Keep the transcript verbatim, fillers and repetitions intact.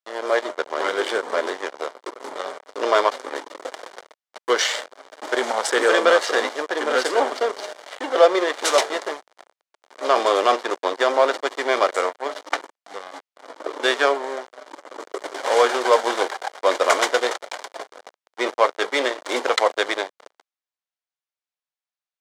E mai liber, mai, mai lejer, mai lejer, da. da. Nu mai masculin. Roși, în prima serie. În primele serii, în primele serii. Nu, și de la mine, și de la prieteni. N-am, n-am ținut cont. I-am ales pe cei mai mari care au fost. Da. Deja au, au ajuns la Buzău cu antrenamentele. Vin foarte bine, intră foarte bine.